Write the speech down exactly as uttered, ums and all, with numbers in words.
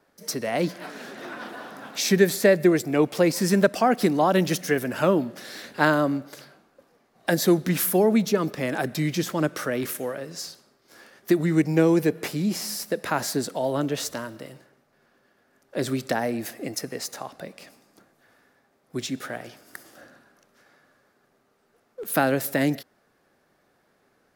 today. Should have said there was no places in the parking lot and just driven home. Um, and so before we jump in, I do just want to pray for us, that we would know the peace that passes all understanding as we dive into this topic. Would you pray? Father, thank you